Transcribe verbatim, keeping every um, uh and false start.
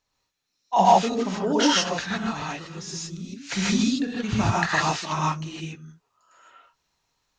Auch vom Rohstoffgehalt muss es nie fliegende Privatkraftwagen geben.